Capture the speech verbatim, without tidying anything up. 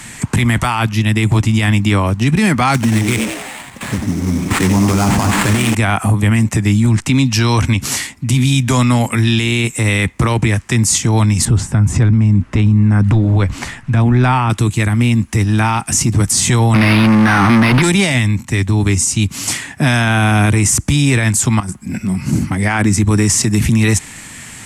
prime pagine dei quotidiani di oggi, prime pagine che secondo la falsariga ovviamente degli ultimi giorni dividono le eh, proprie attenzioni sostanzialmente in due. Da un lato chiaramente la situazione in Medio Oriente, dove si eh, respira, insomma magari si potesse definire